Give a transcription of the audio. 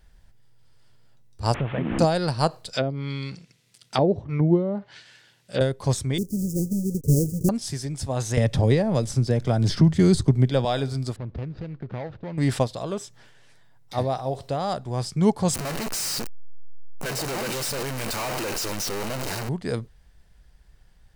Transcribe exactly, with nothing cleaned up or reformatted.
Path of Exile hat ähm, auch nur äh, Kosmetik, die du kaufen kannst. Die sind zwar sehr teuer, weil es ein sehr kleines Studio ist. Gut, mittlerweile sind sie von Tencent gekauft worden, wie fast alles. Aber auch da, du hast nur Cosmetics. Wenn du hast ja Inventarplätze und so, ne? Ja gut, äh,